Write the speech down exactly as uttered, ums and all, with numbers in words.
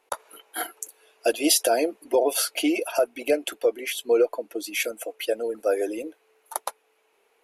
At this time, Borowski had begun to publish smaller compositions for piano and violin.